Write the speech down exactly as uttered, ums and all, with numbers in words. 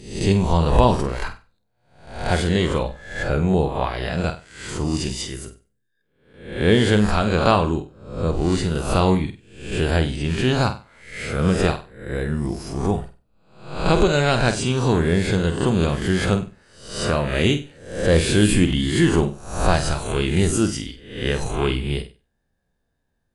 惊慌地抱住了她。她是那种沉默寡言的淑静妻子，人生坎坷道路和不幸的遭遇使她已经知道什么叫忍辱负重。她不能让她今后人生的重要支撑小梅在失去理智中犯下毁灭自己也毁灭